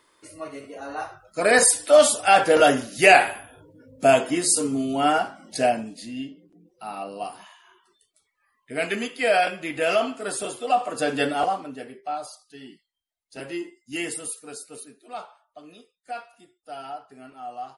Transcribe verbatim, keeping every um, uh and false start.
Kristus adalah ya bagi semua janji Allah. Dengan demikian, di dalam Kristus itulah perjanjian Allah menjadi pasti. Jadi, Yesus Kristus itulah pengikat kita dengan Allah